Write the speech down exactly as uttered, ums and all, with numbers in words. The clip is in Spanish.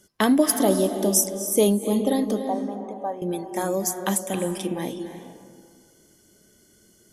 Ambos trayectos se encuentran totalmente pavimentados hasta Lonquimay.